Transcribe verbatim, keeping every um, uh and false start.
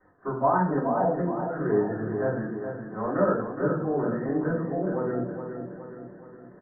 For by him all things were created in heaven and on earth, visible and invisible, whether